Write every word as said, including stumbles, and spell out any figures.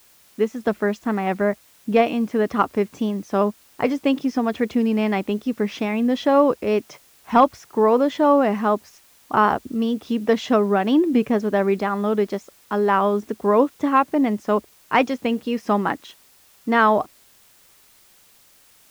this is the first time I ever get into the top fifteen. So I just thank you so much for tuning in. I thank you for sharing the show. It helps grow the show. It helps uh, me keep the show running, because with every download, it just allows the growth to happen. And so I just thank you so much. Now,